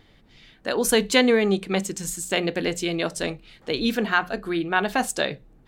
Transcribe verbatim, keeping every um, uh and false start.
They're also genuinely committed to sustainability and yachting. They even have a green manifesto.